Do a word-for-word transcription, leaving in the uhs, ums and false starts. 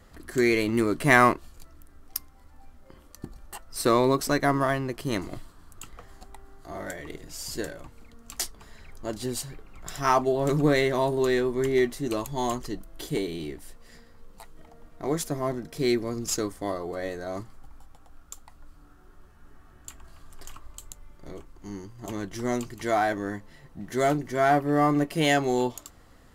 create a new account. So it looks like I'm riding the camel. Alrighty, so let's just hobble our way all the way over here to the haunted cave. I wish the haunted cave wasn't so far away though. Oh, mm, I'm a drunk driver. Drunk driver on the camel.